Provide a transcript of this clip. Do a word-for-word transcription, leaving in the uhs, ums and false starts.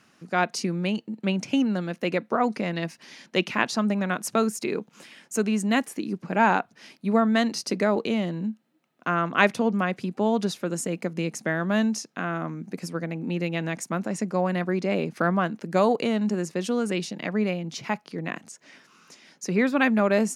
You've got to ma- maintain them if they get broken, if they catch something they're not supposed to. So these nets that you put up, you are meant to go in. Um, I've told my people, just for the sake of the experiment, um, because we're going to meet again next month, I said, go in every day for a month. Go into this visualization every day and check your nets. So here's what I've noticed.